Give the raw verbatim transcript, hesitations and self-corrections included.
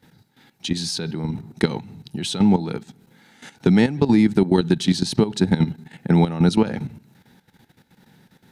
Jesus said to him, "Go, your son will live." The man believed the word that Jesus spoke to him and went on his way.